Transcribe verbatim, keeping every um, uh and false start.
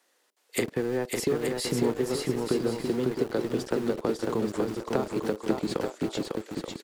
E per reazione si muoveva prepotentemente calpestando quasi con volontà i tappeti soffici.